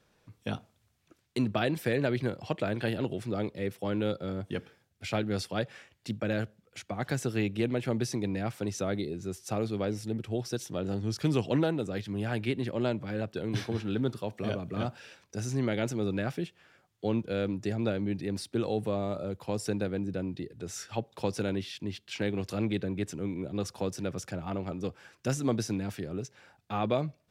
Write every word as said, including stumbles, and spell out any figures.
Ja. In beiden Fällen habe ich eine Hotline, kann ich anrufen und sagen, ey Freunde, äh, yep. schalten wir das frei. Die bei der Sparkasse reagieren manchmal ein bisschen genervt, wenn ich sage, das Zahlungsüberweisungslimit hochsetzen, weil sie sagen, das können sie auch online. Dann sage ich immer, ja, geht nicht online, weil habt ihr irgendeinen komischen Limit drauf, bla bla bla. Ja, ja. Das ist nicht mehr ganz immer so nervig. Und ähm, die haben da mit ihrem Spillover-Callcenter, wenn sie dann die, das Haupt-Callcenter nicht, nicht schnell genug dran geht, dann geht es in irgendein anderes Callcenter, was keine Ahnung hat. So, das ist immer ein bisschen nervig alles. Aber